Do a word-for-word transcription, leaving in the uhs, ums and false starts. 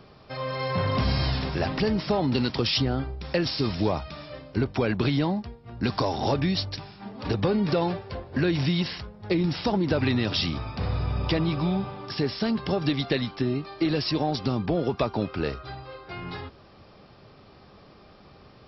La pleine forme de notre chien, elle se voit. Le poil brillant, le corps robuste, de bonnes dents, l'œil vif et une formidable énergie. Canigou, c'est cinq preuves de vitalité et l'assurance d'un bon repas complet.